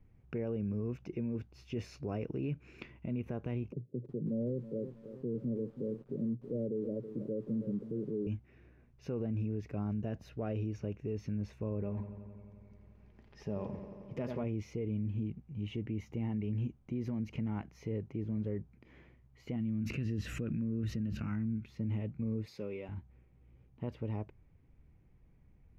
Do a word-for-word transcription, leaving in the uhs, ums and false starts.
barely moved. It moved just slightly, and he thought that he could fix it more, but it was never fixed. Instead, it was actually broken completely. So then he was gone. That's why he's like this in this photo. So that's why he's sitting. He he should be standing. He, these ones cannot sit. These ones are standing ones because his foot moves and his arms and head moves. So yeah, that's what happened.